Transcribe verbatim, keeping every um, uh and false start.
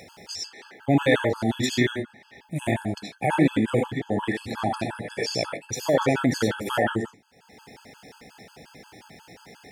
one day I was on YouTube, and I don't even know if people are making content like this. Like, as far as I'm concerned, with the